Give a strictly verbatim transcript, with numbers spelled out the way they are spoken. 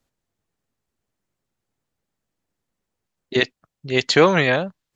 Yet- yetiyor mu ya?